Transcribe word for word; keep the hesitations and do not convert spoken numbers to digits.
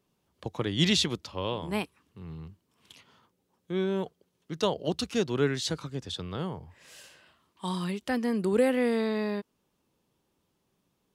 보컬의 이리 씨부터. 네. 음, 음, 일단 어떻게 노래를 시작하게 되셨나요? 어, 일단은 노래를